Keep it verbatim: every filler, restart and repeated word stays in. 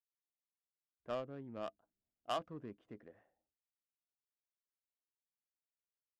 ただいま、後で来てくれ。